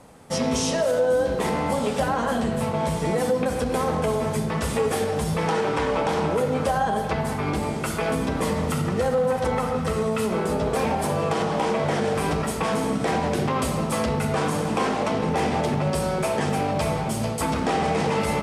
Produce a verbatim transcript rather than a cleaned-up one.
You should, when you got it, you never left an auto. When you got it, you never left an auto.